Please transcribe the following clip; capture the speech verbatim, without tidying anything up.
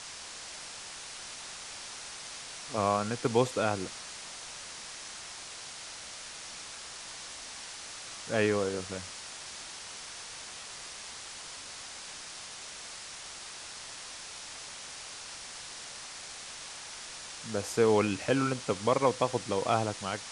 اه، النت بوسط اهلك. ايوه ايوه فاهم. بس والحلو ان انت بره وتاخد لو اهلك معاك